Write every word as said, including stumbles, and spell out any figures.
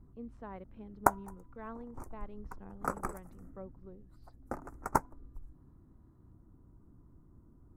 Inside, a pandemonium of growling, spatting, snarling, and grunting broke loose.